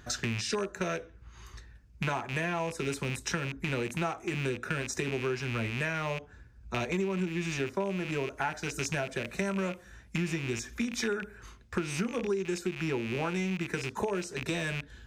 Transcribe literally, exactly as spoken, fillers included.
screen shortcut, not now. So this one's turned, you know, it's not in the current stable version right now. Uh, anyone who uses your phone may be able to access the Snapchat camera using this feature. Presumably this would be a warning because, of course, again,